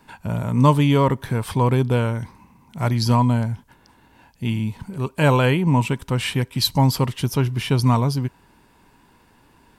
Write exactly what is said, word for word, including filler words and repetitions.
Nowy Jork, Florydę, Arizonę i L A. Może ktoś, jakiś sponsor czy coś by się znalazł.